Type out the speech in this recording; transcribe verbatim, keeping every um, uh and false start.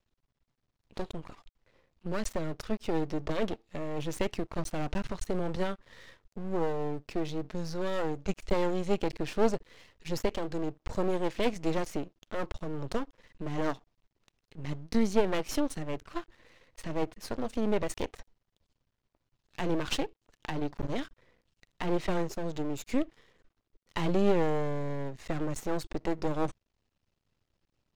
dans ton corps. Moi, c'est un truc de dingue. Euh, je sais que quand ça va pas forcément bien ou euh, que j'ai besoin d'extérioriser quelque chose, je sais qu'un de mes premiers réflexes, déjà, c'est un, prendre mon temps. Mais alors, ma deuxième action, ça va être quoi ? Ça va être soit d'enfiler mes baskets, aller marcher, aller courir, aller faire une séance de muscu, aller euh, faire ma séance peut-être de renfort